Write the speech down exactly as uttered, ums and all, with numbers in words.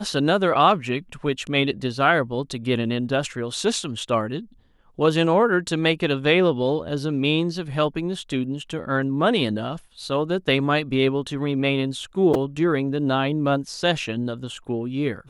Thus, another object which made it desirable to get an industrial system started was in order to make it available as a means of helping the students to earn money enough so that they might be able to remain in school during the nine-month session of the school year.